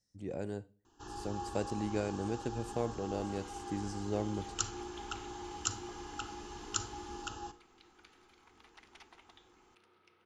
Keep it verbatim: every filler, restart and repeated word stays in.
die eine Saison zweite Liga in der Mitte performt und dann jetzt diese Saison mit